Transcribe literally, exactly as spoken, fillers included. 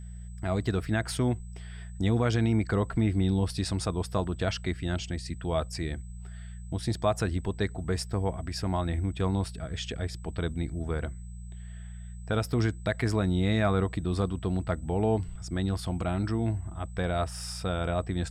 Ahojte do Finaxu. Neuváženými krokmi v minulosti som sa dostal do ťažkej finančnej situácie. Musím splácať hypotéku bez toho, aby som mal nehnuteľnosť a ešte aj spotrebný úver. Teraz to už je také zle nie, ale roky dozadu tomu tak bolo. Zmenil som branžu a teraz relatívne